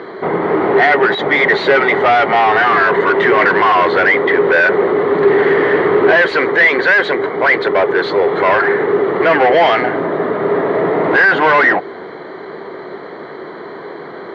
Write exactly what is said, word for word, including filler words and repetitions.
Average speed is seventy-five mile an hour for two hundred miles. That ain't too bad. I have some things, I have some complaints about this little car. Number one, there's where all your